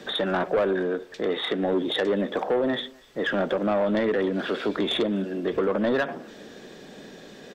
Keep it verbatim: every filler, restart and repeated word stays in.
en la cual eh, se movilizarían estos jóvenes. Es una Tornado negra y una Suzuki cien de color negra.